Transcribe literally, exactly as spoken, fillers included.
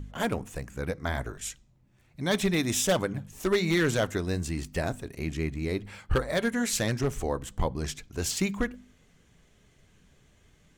I don't think that it matters. In nineteen eighty-seven, three years after Lindsay's death at age eighty-eight, her editor Sandra Forbes published The Secret